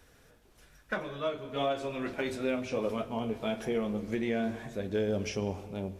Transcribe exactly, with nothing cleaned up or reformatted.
A couple of the local guys on the repeater there, I'm sure they won't mind if they appear on the video. If they do, I'm sure they'll